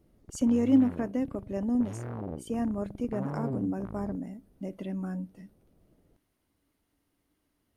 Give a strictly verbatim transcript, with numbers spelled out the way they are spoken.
Sinjorino Fradeko plenumis sian mortigan agon malvarme, ne tremante.